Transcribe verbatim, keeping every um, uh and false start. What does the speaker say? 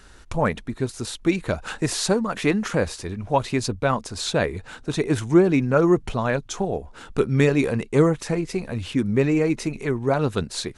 point because the speaker is so much interested in what he is about to say that it is really no reply at all, but merely an irritating and humiliating irrelevancy